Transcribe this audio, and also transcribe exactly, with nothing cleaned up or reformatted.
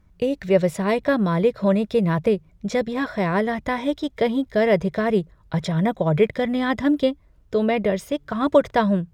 एक व्यवसाय का मालिक होने के नाते, जब यह ख़्याल आता है कि कहीं कर अधिकारी अचानक ऑडिट करने आ धमकें, तो मैं डर से काँप उठता हूँ।